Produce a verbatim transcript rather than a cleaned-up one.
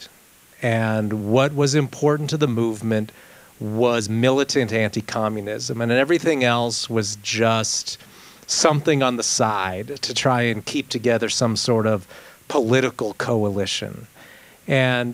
And what was important to the movement was militant anti-communism, and everything else was just something on the side to try and keep together some sort of political coalition. And